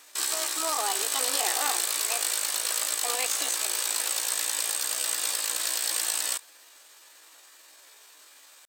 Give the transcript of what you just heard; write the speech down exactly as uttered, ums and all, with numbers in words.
There's more. You come here. Oh, okay. Some resistance.